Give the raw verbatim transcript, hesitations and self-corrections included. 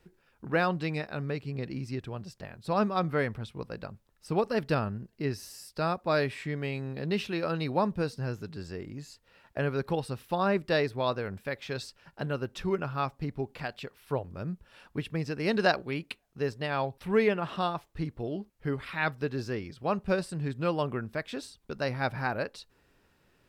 rounding it and making it easier to understand. So I'm I'm very impressed with what they've done. So what they've done is start by assuming initially only one person has the disease, and over the course of five days while they're infectious, another two and a half people catch it from them, which means at the end of that week, there's now three and a half people who have the disease. One person who's no longer infectious, but they have had it.